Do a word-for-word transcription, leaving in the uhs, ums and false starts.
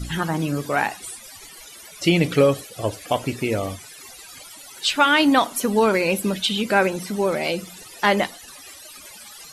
have any regrets. Tina Clough of Poppy P R. Try not to worry as much as you're going to worry, and